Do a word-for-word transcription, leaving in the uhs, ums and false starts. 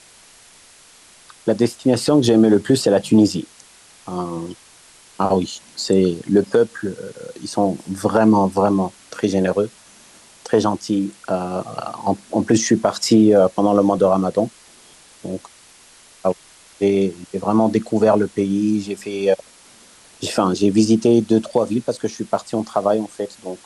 La destination que j'aimais le plus, c'est la Tunisie. Euh, ah oui, c'est le peuple, euh, ils sont vraiment, vraiment très généreux, très gentils. Euh, en, en plus, je suis parti euh, pendant le mois de Ramadan. Donc, ah, j'ai, j'ai vraiment découvert le pays. J'ai fait, euh, j'ai, enfin, j'ai visité deux, trois villes parce que je suis parti en travail en fait. Donc,